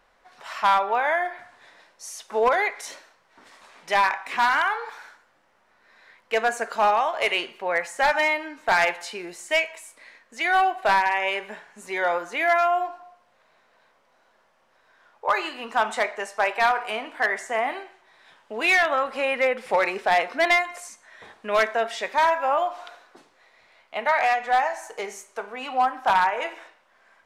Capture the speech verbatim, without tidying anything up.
power sport dot com. Give us a call at eight four seven, five two six, zero five zero zero. Or you can come check this bike out in person. We are located forty-five minutes north of Chicago, and our address is three one five